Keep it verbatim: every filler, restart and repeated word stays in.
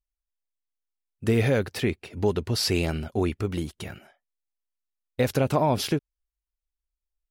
Det är högtryck både på scen och i publiken. Efter att ha avslutat